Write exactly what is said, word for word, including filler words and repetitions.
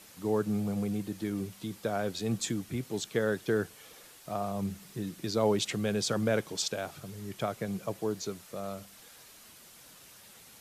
Gordon, when we need to do deep dives into people's character, um, is, is always tremendous. Our medical staff, I mean, you're talking upwards of uh,